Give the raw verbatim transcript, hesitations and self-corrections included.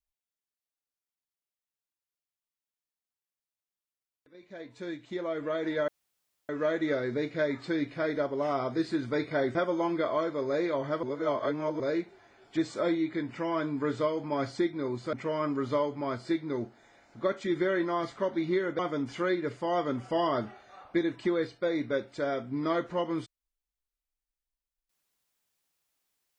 V K two Kilo Radio, Radio, V K two K R R, this is V K. Have a longer overlay, or have a longer overlay, just so you can try and resolve my signal, so try and resolve my signal. I've got you a very nice copy here, of five and three to five and five, bit of Q S B, but uh, no problems.